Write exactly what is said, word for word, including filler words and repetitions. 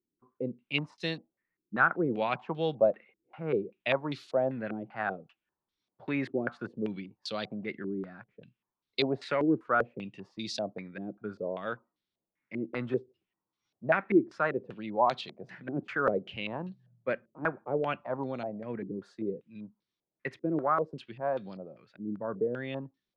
an instant, not rewatchable, but hey, every friend that I have, please watch this movie so I can get your reaction. It was so refreshing to see something that bizarre and, and just not be excited to rewatch it because I'm not sure I can, but I, I want everyone I know to go see it. And it's been a while since we had one of those. I mean, Barbarian,